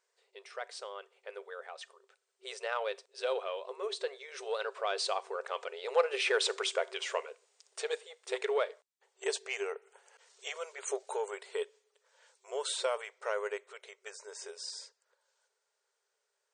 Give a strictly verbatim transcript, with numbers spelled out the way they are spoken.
in Trexon and the Warehouse Group. He's now at Zoho, a most unusual enterprise software company, and wanted to share some perspectives from it. Timothy, take it away. Yes, Peter. Even before COVID hit, most savvy private equity businesses